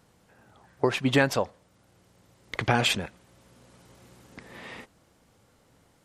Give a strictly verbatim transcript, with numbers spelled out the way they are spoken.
Or should be gentle, compassionate.